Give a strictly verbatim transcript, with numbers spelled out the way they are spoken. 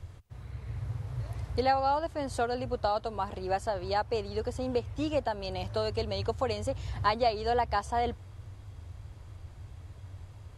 El abogado defensor del diputado Tomás Rivas había pedido que se investigue también esto de que el médico forense haya ido a la casa del